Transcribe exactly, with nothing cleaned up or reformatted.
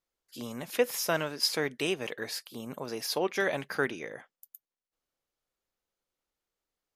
Erskine, fifth son of Sir David Erskine, was a soldier and courtier.